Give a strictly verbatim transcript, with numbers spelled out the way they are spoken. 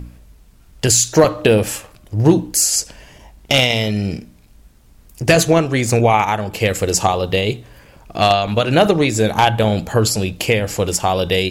destructive roots. And that's one reason why I don't care for this holiday. Um, but another reason I don't personally care for this holiday